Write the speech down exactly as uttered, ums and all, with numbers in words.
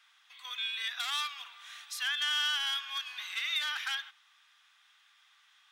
كل أمر سلام هي حتى